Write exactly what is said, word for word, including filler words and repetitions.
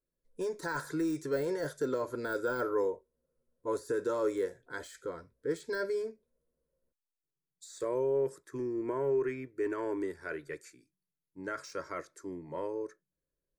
این تخلیط و این اختلاف نظر رو با صدای اشکان بشنویم. ساخت توماری به نام هر یکی، نقش هر تومار